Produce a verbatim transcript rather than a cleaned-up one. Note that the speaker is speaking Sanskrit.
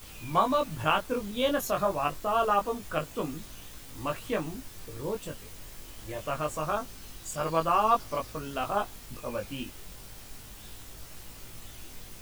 मम भ्रातृव्येन सह वार्तालापं कर्तुं मह्यं रोचते, यतः सः सर्वदा प्रफुल्लः भवति।